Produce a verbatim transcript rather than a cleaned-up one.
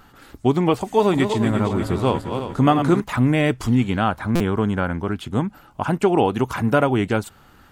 모든 걸 섞어서 이제 진행을 하고 있어서 그만큼 당내 분위기나 당내 여론이라는 거를 지금 한쪽으로 어디로 간다라고 얘기할 수